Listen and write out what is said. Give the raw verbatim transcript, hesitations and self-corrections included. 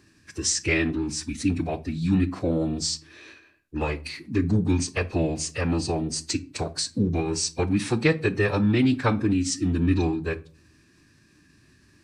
the scandals. We think about the unicorns, like the Googles, Apples, Amazons, TikToks, Ubers, but we forget that there are many companies in the middle that